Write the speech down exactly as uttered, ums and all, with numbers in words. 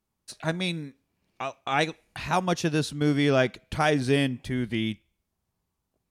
I mean, I, I how much of this movie like ties into the